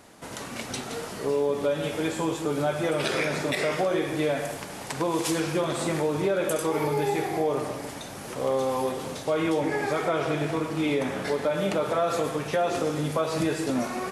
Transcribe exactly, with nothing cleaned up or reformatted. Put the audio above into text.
Вот, они присутствовали на Первом Вселенском соборе, где был утвержден символ веры, который мы до сих пор э, вот, поем за каждой литургией. Вот они как раз вот участвовали непосредственно